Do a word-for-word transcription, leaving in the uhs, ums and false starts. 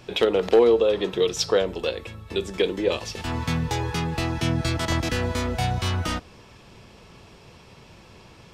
and turn a boiled egg into a scrambled egg. And it's gonna be awesome.